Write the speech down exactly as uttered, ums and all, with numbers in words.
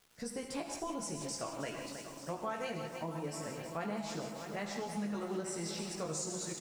Because their tax policy just got leaked. Not by them, obviously, by National. National's Nicola Willis says she's got a source who